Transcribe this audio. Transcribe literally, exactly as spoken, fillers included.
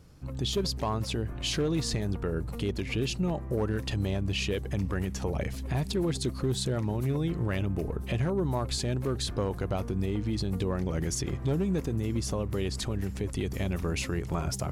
The ship's sponsor, Shirley Sandsberg, gave the traditional order to man the ship and bring it to life, after which the crew ceremonially ran aboard. In her remarks, Sandberg spoke about the Navy's enduring legacy, noting that the Navy celebrated its two hundred fiftieth anniversary last October.